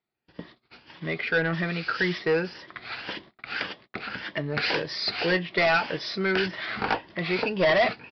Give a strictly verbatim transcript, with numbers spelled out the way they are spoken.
Make sure I don't have any creases. And this is squidged out as smooth as you can get it.